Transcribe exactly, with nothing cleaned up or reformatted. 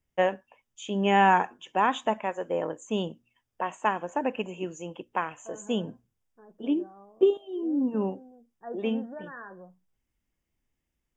tinha debaixo da casa dela, assim, passava, sabe aquele riozinho que passa, assim? Aham. Ai, que legal. Limpinho, Hum, aí você vivia limpinho. na água.